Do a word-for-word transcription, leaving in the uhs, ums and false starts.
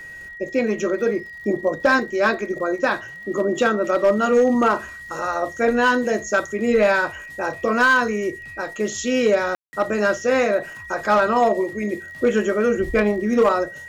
e tiene dei giocatori importanti e anche di qualità, incominciando da Donnarumma a Fernandez a finire a, a Tonali, a Kessie, a, a Benasser, a Calhanoglu, quindi questo giocatore sul piano individuale